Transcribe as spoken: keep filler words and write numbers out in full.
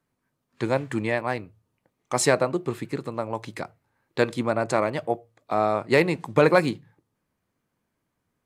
dengan dunia yang lain. Kesehatan itu berpikir tentang logika dan gimana caranya op, uh, ya ini balik lagi